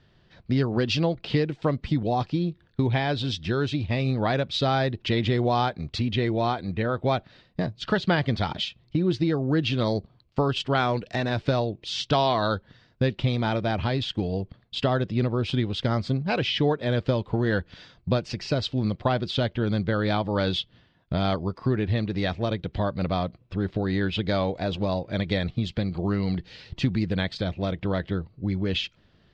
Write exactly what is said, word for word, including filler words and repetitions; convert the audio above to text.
The original kid from Pewaukee who has his jersey hanging right upside J J. Watt and T J. Watt and Derek Watt. Yeah, it's Chris McIntosh. He was the original first-round N F L star that came out of that high school, started at the University of Wisconsin, had a short N F L career, but successful in the private sector, and then Barry Alvarez uh, recruited him to the athletic department about three or four years ago as well. And again, he's been groomed to be the next athletic director. We wish